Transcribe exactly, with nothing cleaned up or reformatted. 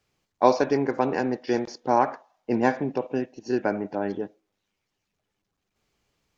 Außerdem gewann er mit James Park im Herrendoppel die Silbermedaille.